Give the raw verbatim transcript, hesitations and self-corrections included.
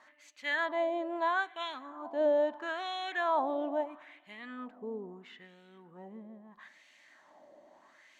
standing about the good old way, and who shall wear